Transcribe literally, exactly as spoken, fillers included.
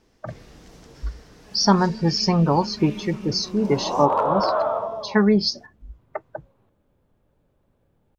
Some of his singles featured the Swedish vocalist Teresa.